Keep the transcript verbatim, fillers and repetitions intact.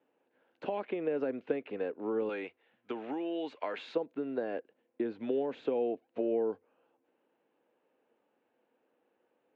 talking as I'm thinking it, really, the rules are something that is more so for